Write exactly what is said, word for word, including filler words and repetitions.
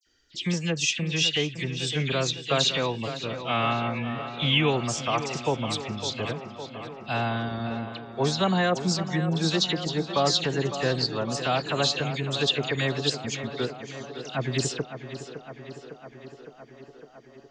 İkimizin de düşündüğü şey gündüzün biraz daha şey olması, emm, iyi olması, aktif olmamız gündüzleri. Eee, o yüzden hayatımızı gündüze çekecek bazı şeylere ihtiyacımız var. Mesela arkadaşlarını gündüze çekemeyebilirsin çünkü, abi birisi